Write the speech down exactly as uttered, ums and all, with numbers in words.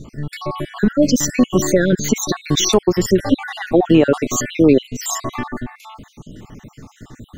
Greatest people sound system ensures a superior audio experience.